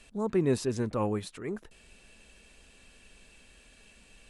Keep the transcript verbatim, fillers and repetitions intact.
Lumpiness isn't always strength.